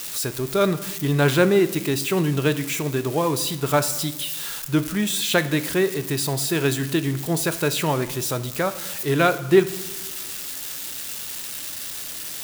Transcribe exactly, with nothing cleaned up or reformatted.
Cet automne, il n'a jamais été question d'une réduction des droits aussi drastique. De plus, chaque décret était censé résulter d'une concertation avec les syndicats, et là, dès le